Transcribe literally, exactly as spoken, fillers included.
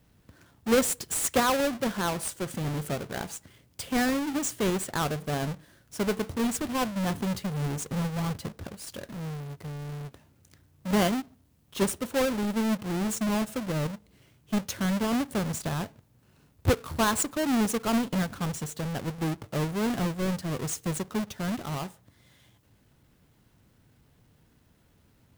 List scoured the house for family photographs, tearing his face out of them so that the police would have nothing to use in a wanted poster. Oh, God. Then, just before leaving Breeze Knoll for good, he turned on the thermostat, put classical music on the intercom system that would loop over and over until it was physically turned off,